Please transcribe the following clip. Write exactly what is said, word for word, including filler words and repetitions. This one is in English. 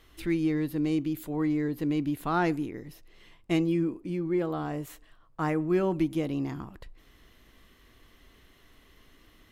three years, it may be four years, it may be five years. And you, you realize, I will be getting out.